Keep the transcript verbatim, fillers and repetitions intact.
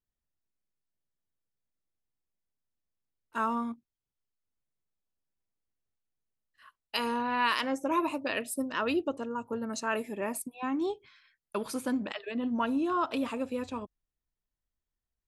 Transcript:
اه. آه انا الصراحه بحب ارسم قوي، بطلع كل مشاعري في الرسم يعني، وخصوصا بالوان الميه، اي حاجه فيها شغف.